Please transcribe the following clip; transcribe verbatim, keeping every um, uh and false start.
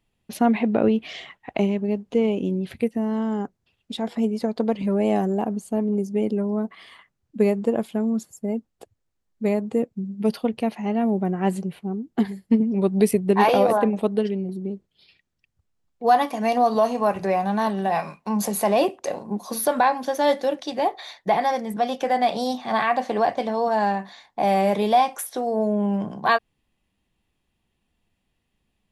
بس انا بحب قوي. آه بجد يعني فكره ان انا مش عارفه هي دي تعتبر هوايه ولا لا، بس انا بالنسبه لي اللي هو بجد الافلام والمسلسلات بجد بدخل كده في عالم وبنعزل، فاهم؟ بتبسط، ده بيبقى وقت ايوه، مفضل بالنسبه لي. وانا كمان والله برضو يعني انا المسلسلات خصوصا بقى المسلسل التركي ده ده انا بالنسبه لي كده انا ايه انا قاعده في الوقت اللي هو آه ريلاكس وقاعده